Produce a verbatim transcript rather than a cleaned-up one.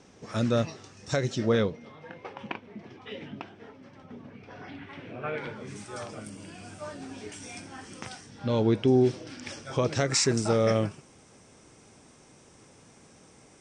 and uh, package well. Now we do protection the